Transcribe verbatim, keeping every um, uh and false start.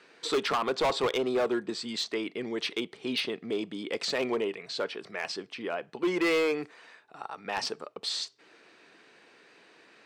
trauma. It's also any other disease state in which a patient may be exsanguinating, such as massive G I bleeding, uh, massive obst-